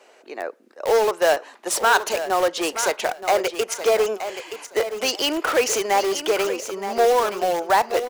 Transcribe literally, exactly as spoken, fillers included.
you know, all of the, the smart technology, et cetera. And it's getting, the, the increase in that is getting more and more rapid.